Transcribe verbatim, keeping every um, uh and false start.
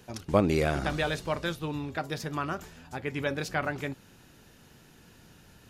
Bon dia. I també a les portes d'un cap de setmana, aquest divendres que arrenquen